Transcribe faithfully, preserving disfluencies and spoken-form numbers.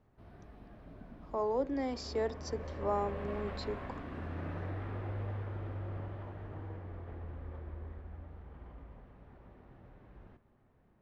холодное сердце два мультик